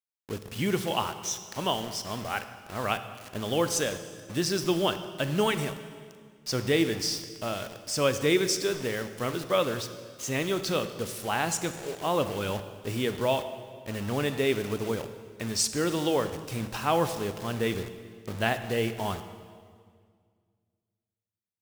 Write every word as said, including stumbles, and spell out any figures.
with beautiful eyes. Come on, somebody. All right. And the Lord said, this is the one. Anoint him. So David's, uh, so as David stood there in front of his brothers, Samuel took the flask of olive oil that he had brought and anointed David with oil. And the Spirit of the Lord came powerfully upon David from that day on.